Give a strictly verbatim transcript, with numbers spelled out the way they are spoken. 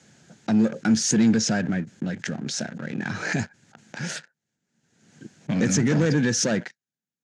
I'm I'm sitting beside my like drum set right now. It's a good way to just like